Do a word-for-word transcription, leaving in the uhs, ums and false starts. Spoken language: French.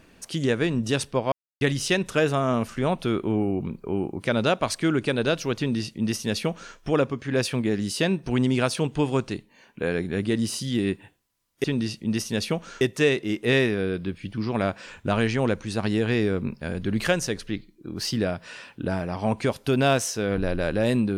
qu'il y avait une diaspora galicienne très influente au, au, au Canada, parce que le Canada a toujours été une, une destination pour la population galicienne, pour une immigration de pauvreté. La, la Galicie est Une, une destination était et est euh, depuis toujours la, la région la plus arriérée euh, de l'Ukraine. Ça explique aussi la, la, la rancœur tenace, la, la, la haine de